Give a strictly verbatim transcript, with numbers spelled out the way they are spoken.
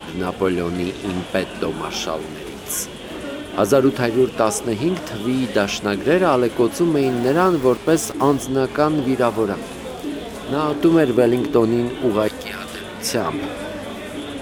Նապոլեոնի իմպետո-մարշալներից։ հազար ութ հարյուր տասնհինգ թվի դաշնագրերը ալեկոծում էին նրան որպես անձնական վիրավորանք։ Նա ատում էր Վելինգտոնին ուղղակի ատելությամբ։